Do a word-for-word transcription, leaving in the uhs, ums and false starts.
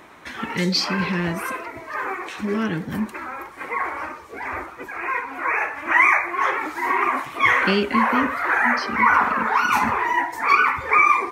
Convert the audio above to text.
and she has a lot of them. Eight, I think. One, two, three, four.